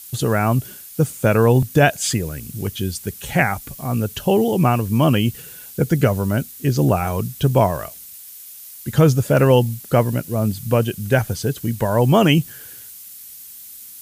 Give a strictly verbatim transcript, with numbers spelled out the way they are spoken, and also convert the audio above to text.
around the federal debt ceiling, which is the cap on the total amount of money that the government is allowed to borrow. Because the federal government runs budget deficits, we borrow money